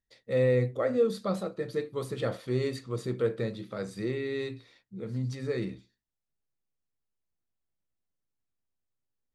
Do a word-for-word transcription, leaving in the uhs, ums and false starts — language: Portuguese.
É, quais os passatempos aí que você já fez, que você pretende fazer? Me diz aí.